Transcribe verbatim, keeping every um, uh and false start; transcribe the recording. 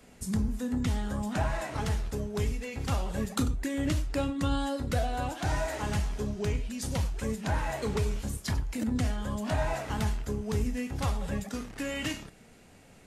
Moving now, hey. I like the way they call it Kukuruka Malda. Hey. I like the way he's walking, hey. The way he's talking now. Hey. I like the way they call it Kukuruka.